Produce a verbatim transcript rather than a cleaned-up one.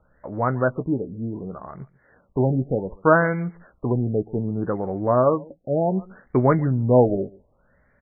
one recipe that you lean on. The one you share with friends, the one you make when you need a little love, and the one you know